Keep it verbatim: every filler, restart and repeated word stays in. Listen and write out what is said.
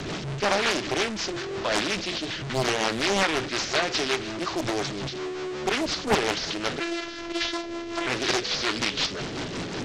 Королей принцев, политики, миллионеры, писатели и художники. Принц Уэльский, например, проверять все лично.